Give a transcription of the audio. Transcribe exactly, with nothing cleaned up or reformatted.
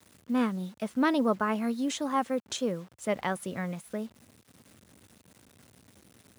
"Mammy, if money will buy her, you shall have her too," said Elsie earnestly.